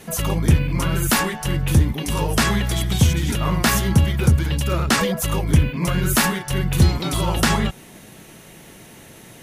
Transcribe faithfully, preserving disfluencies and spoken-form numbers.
Jetzt komm hinten meine Sweet, bin King und rauch Weed. Ich bin Schnee am Ziehen, wie der Winterdienst. Komm hinten meine Sweet, bin King und rauch Weed.